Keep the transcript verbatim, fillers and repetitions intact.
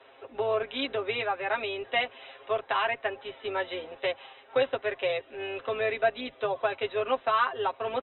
Borghi doveva veramente portare tantissima gente. Questo perché, mh, come ribadito qualche giorno fa, la promozione